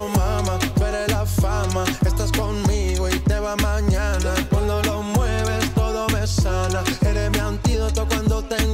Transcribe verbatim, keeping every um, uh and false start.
Mama, tú eres la fama, estás conmigo y te va mañana. Cuando lo mueves todo me sana, eres mi antídoto cuando tengo